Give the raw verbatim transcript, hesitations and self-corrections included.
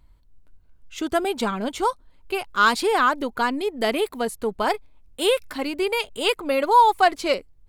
શું તમે જાણો છો કે આજે આ દુકાનની દરેક વસ્તુ પર 'એક ખરીદીને એક મેળવો' ઓફર છે?